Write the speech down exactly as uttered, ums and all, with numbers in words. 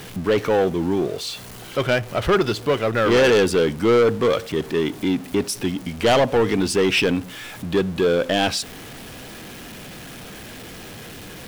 Break All the Rules. Okay, I've heard of this book. I've never read it. It is a good book. It, it it's the Gallup organization did uh, ask